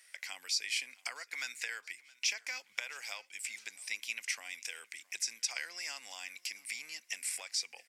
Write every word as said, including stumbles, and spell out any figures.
a conversation, I recommend therapy. Check out BetterHelp if you've been thinking of trying therapy. It's entirely online, convenient, and flexible.